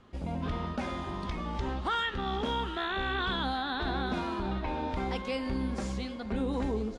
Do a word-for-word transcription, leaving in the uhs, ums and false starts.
I'm a woman, I can sing the blues.